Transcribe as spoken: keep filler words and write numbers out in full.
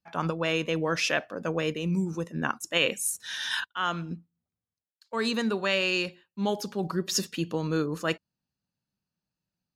on the way they worship or the way they move within that space. Um, or even the way multiple groups of people move. Like